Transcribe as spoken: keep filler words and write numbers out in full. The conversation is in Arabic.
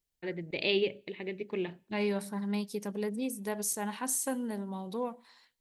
عدد الدقايق، الحاجات دي كلها. ايوه فهماكي. طب لذيذ ده، بس انا حاسه ان الموضوع